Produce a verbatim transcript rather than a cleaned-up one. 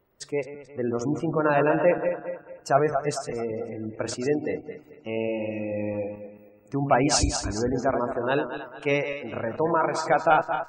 es que del dos mil cinco en adelante Chávez es eh, el presidente eh, de un país a nivel internacional que retoma, rescata